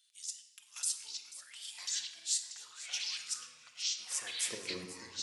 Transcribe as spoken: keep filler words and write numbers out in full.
Is it possible you are here, still Joyce? She said so.